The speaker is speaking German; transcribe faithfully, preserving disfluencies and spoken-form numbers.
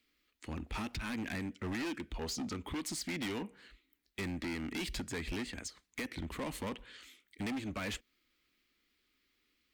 vor ein paar Tagen ein Reel gepostet, so ein kurzes Video, in dem ich tatsächlich, also Gatlin Crawford, in dem ich ein Beispiel